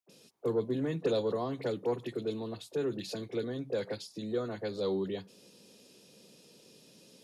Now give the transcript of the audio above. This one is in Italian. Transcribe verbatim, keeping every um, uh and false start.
Probabilmente lavorò anche al portico del monastero di San Clemente a Castiglione a Casauria.